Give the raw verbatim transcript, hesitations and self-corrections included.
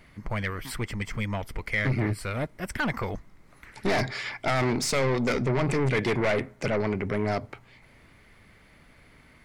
point they were switching between multiple characters, mm-hmm. so that, that's kind of cool. Yeah. Um, so the the one thing that I did right that I wanted to bring up